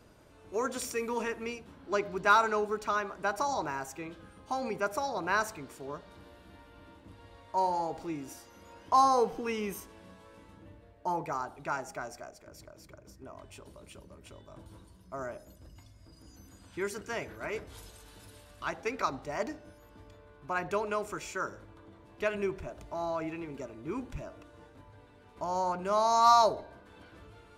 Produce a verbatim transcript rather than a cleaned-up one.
Or just single hit me, like, without an overtime. That's all I'm asking. Homie, that's all I'm asking for. Oh, please. Oh, please. Oh, God. Guys, guys, guys, guys, guys, guys. No, chill, though, chill, though, chill, though. All right. Here's the thing, right? I think I'm dead, but I don't know for sure. Get a new pip. Oh, you didn't even get a new pip. Oh, no.